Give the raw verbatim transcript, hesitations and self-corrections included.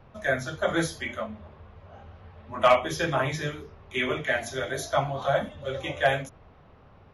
Cancer का risk भी कम होगा। मोटापे से ना ही सिर्फ केवल कैंसर का रिस्क कम होता है, बल्कि कैंसर